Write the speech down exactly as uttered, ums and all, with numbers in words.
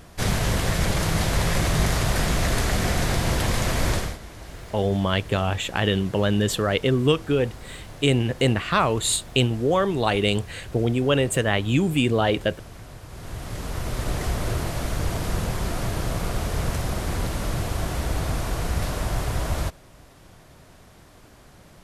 Oh my gosh, I didn't blend this right. It looked good in in the house, in warm lighting, but when you went into that U V light, that